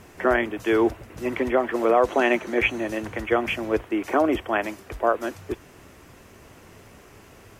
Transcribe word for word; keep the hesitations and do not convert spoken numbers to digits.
trying to do, in conjunction with our Planning Commission and in conjunction with the county's planning department, is